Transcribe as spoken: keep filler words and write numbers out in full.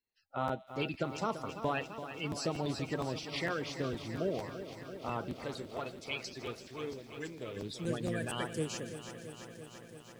Uh, they become tougher, but in some ways you can almost cherish those more uh, because of what it takes to go through and win those. There's when no you're expectation. Not